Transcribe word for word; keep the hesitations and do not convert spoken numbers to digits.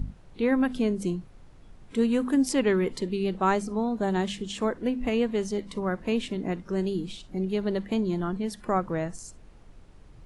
Dear Mackenzie, do you consider it to be advisable that I should shortly pay a visit to our patient at Gleneesh and give an opinion on his progress?